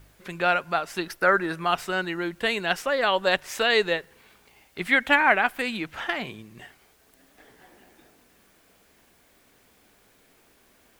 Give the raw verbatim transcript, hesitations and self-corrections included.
and got up about six thirty as my Sunday routine. I say all that to say that if you're tired, I feel your pain.